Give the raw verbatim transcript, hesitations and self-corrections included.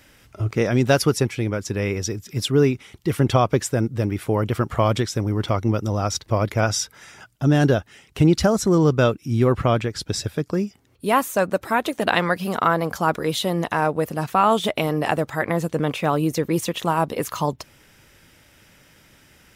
Okay. I mean, that's what's interesting about today is it's it's really different topics than, than before, different projects than we were talking about in the last podcast. Amanda, can you tell us a little about your project specifically? Yes, so the project that I'm working on in collaboration uh, with Lafarge and other partners at the Montreal User Research Lab is called